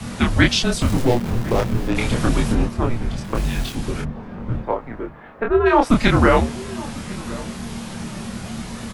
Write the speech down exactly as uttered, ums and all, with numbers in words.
The richness of the world can be in many different ways, and it's not even just financial that I'm talking about. And then I also get around